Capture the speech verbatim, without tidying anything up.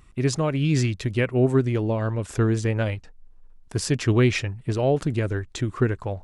It is not easy to get over the alarm of Thursday night. The situation is altogether too critical.